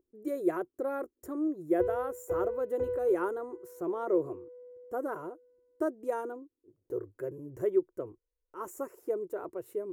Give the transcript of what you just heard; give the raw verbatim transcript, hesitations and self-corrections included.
अद्य यात्रार्थं यदा सार्वजनिकयानं समारोहं तदा तद्यानं दुर्गन्धयुक्तं असह्यं च अपश्यम्।